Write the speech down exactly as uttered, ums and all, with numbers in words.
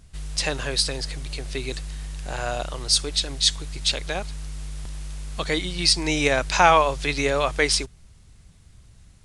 ten host names can be configured uh, on the switch. Let me just quickly check that. Okay, using the uh, power of video, I basically